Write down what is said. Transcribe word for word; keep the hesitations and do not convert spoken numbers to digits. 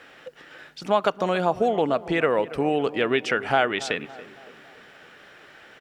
Sitten mä oon kattonut ihan hulluna Peter O'Toole ja Richard Harrisin